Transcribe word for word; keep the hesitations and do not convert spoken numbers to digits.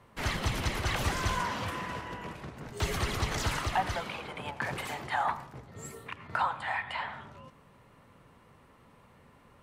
I've located the encrypted intel. Contact.